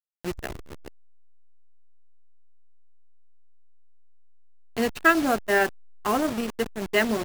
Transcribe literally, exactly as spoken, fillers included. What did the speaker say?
And it turns out that all of these different demos